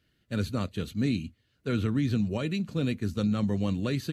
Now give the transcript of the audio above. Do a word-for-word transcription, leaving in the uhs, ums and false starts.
And it's not just me. There's a reason Whiting Clinic is the number one LASIK